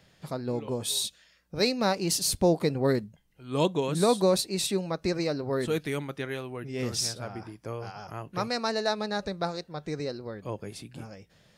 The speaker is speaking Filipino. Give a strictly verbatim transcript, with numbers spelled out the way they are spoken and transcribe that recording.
Saka logos. Rhema is spoken word. Logos? Logos is yung material word. So, ito yung material word. Yes. Ito sinasabi uh, dito. Uh, ah, okay. Mamaya malalaman natin bakit material word. Okay, sige. Okay.